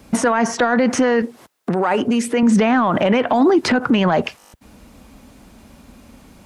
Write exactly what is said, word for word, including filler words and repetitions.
So I started to write these things down, and it only took me like